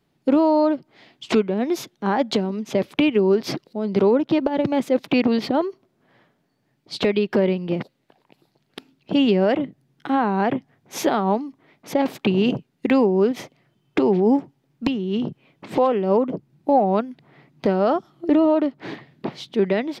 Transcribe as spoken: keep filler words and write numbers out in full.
Road. Students, आज हम safety rules on road के बारे में सेफ्टी रूल्स हम स्टडी करेंगे। Here are some safety rules to be followed on the road. Students,